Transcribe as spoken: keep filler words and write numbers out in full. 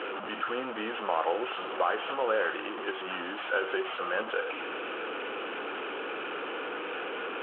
Between these models, bisimilarity is used as a semantic.